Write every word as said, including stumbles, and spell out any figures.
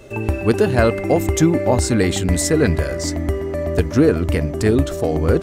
With the help of two oscillation cylinders, the drill can tilt forward